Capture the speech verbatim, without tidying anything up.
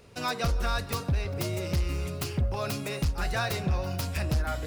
Nga jota jo baby, bon be ajari no.